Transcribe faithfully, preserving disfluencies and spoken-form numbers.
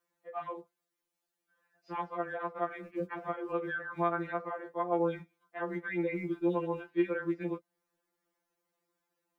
Everything that he was doing on the field, every single